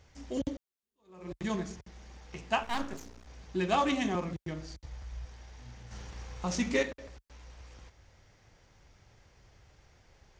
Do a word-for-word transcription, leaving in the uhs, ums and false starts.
de las religiones, está antes, le da origen a las religiones. Así que